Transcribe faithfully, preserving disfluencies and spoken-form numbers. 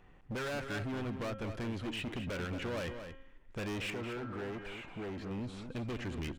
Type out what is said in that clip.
Thereafter, he only brought them things which she could better enjoy, that is, sugar, grapes, raisins, and butcher's meat.